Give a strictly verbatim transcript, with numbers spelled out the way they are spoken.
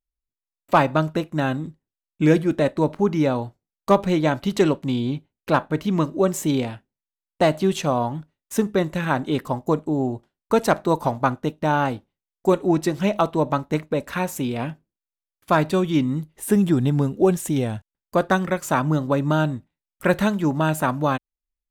ฝ่ายบังเต็กนั้นเหลืออยู่แต่ตัวผู้เดียวก็พยายามที่จะหลบหนีกลับไปที่เมืองอ้วนเซียแต่จิ้วฉองซึ่งเป็นทหารเอกของกวนอูก็จับตัวของบังเต็กได้กวนอูจึงให้เอาตัวบังเต็กไปฆ่าเสียฝ่ายโจวหยินซึ่งอยู่ในเมืองอ้วนเซียก็ตั้งรักษาเมืองไว้มั่นกระทั่งอยู่มาสามวัน